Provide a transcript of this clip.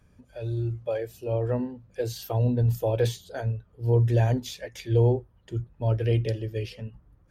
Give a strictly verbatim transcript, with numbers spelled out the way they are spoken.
L. biflorum is found in forests and woodlands at low to moderate elevation.